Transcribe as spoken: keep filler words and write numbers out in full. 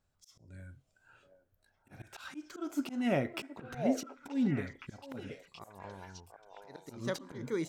そうね。いやね、タイトル付けね、結構大事っぽいんだよ、やっぱり。ああ。え、だって医者今日医